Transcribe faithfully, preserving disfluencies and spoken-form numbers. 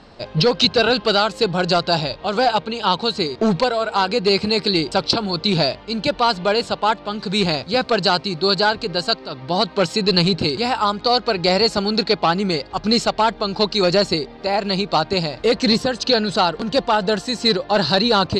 जो कि तरल पदार्थ से भर जाता है और वह अपनी आंखों से ऊपर और आगे देखने के लिए सक्षम होती है। इनके पास बड़े सपाट पंख भी हैं। यह प्रजाति दो हज़ार के दशक तक बहुत प्रसिद्ध नहीं थे। यह आमतौर पर गहरे समुद्र के पानी में अपनी सपाट पंखों की वजह से तैर नहीं पाते हैं। एक रिसर्च के अनुसार उनके पारदर्शी सिर और हरी आंखें